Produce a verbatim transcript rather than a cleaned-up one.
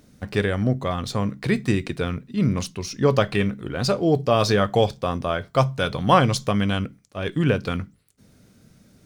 kirjan mukaan se on kritiikitön innostus jotakin yleensä uutta asiaa kohtaan tai katteeton mainostaminen tai yletön